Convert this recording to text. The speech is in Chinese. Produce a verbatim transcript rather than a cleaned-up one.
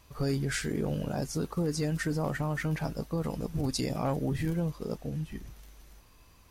可以使用来自各间制造商生产的各种的部件，而无需任何的工具。